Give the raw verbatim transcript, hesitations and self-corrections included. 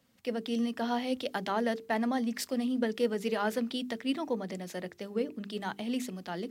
के वकील ने कहा है कि अदालत पैनामा लीक्स को नहीं बल्कि वजीर आजम की तकरीरों को मद्देनजर रखते हुए उनकी नाअहली से मुताल्लिक